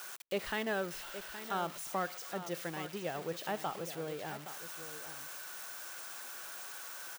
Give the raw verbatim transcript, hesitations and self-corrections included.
it kind of, it kind of um, sparked a different idea, which I thought was really, um,